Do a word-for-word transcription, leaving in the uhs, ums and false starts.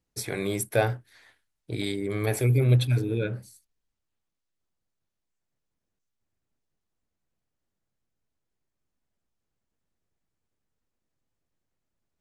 inversionista y me surgen muchas dudas.